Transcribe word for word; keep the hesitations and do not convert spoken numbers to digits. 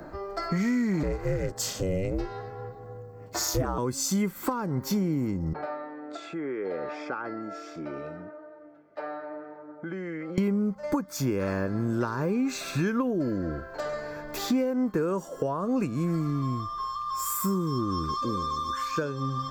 日日晴，小溪泛尽却山行。绿阴不减来时路，添得黄鹂四五声。